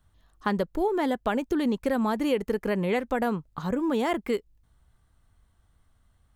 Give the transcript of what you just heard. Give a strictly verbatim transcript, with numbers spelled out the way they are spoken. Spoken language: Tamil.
அந்த பூ மேல பனித்துளி நிக்கிற மாதிரி எடுத்திருக்கிற நிழற்படம் அருமையா இருக்கு.